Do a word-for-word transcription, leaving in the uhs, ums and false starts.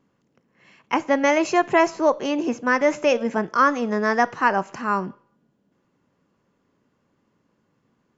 As the Malaysia press swooped in, his mother stayed with an aunt in another part of town